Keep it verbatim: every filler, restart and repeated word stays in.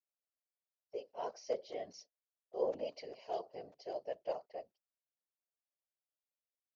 The oxygen's only to help him till the doctor.